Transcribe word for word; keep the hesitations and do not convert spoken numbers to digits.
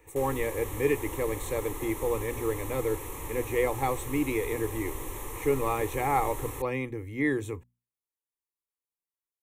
California admitted to killing seven people and injuring another in a jailhouse media interview. Xunlai Zhao complained of years of